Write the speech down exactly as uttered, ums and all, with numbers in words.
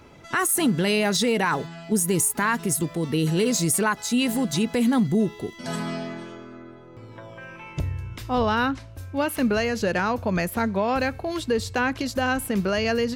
Assembleia Geral. Os destaques do Poder Legislativo de Pernambuco. Olá, o Assembleia Geral começa agora com os destaques da Assembleia Legislativa.